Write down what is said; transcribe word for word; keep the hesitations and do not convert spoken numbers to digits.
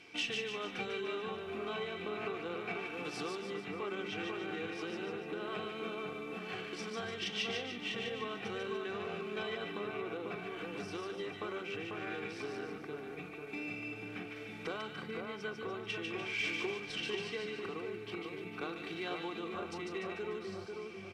Чревоголовная порода в зоне поражения зерга. Знаешь, чем чревоголовная порода в зоне поражения зерга? Так и не закончишь курс шитья и кройки, как я буду о тебе грустить.